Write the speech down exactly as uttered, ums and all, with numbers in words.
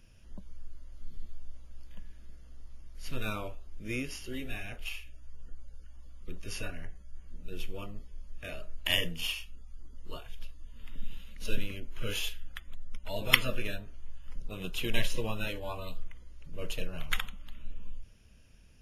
So now these three match with the center. There's one uh, edge left. So then you push all the buttons up again, then the two next to the one that you want to rotate around.